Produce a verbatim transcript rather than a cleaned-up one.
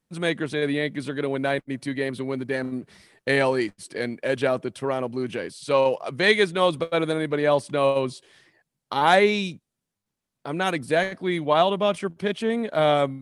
makers say the Yankees are going to win ninety-two games and win the damn A L East and edge out the Toronto Blue Jays. So Vegas knows better than anybody else knows. I, I'm not exactly wild about your pitching. Um,